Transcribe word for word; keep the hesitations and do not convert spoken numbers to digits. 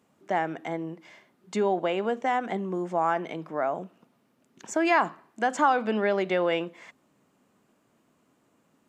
them and do away with them and move on and grow. So yeah, that's how I've been really doing.